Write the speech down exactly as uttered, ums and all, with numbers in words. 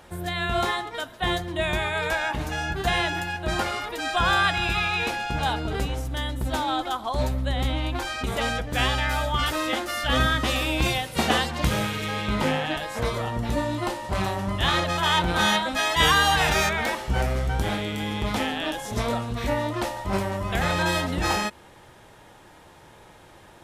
There went the fender, then the roof and body. The policeman saw the whole thing. He said, you better watch it, Sonny. It's that G S truck. ninety-five miles an hour. G S truck.